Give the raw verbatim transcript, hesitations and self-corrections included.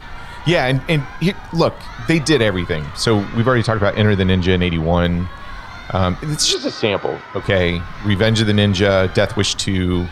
Yeah, and, and he, look, they did everything. So we've already talked about Enter the Ninja in eighty-one. Um, it's just a sample, okay? Revenge of the Ninja, Death Wish two,